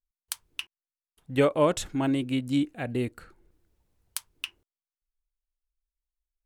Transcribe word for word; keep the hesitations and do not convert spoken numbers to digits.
Joot ma nigi ji adek